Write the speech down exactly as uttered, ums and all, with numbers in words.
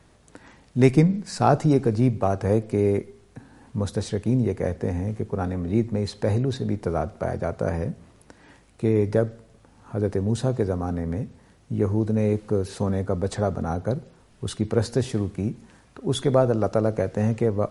लेकिन साथ ही एक अजीब बात है कि मुस्तशरिकीन ये कहते हैं कि कुरान मजीद में इस पहलू से भी तज़ाद पाया जाता है कि जब हज़रत मूसा के ज़माने में यहूद ने एक सोने का बछड़ा बनाकर उसकी परस्तिश शुरू की, तो उसके बाद अल्लाह ताला कहते हैं कि